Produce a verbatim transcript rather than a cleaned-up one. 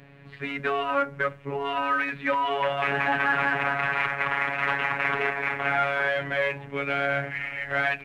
Sea-Dog, the floor is yours. I made with a right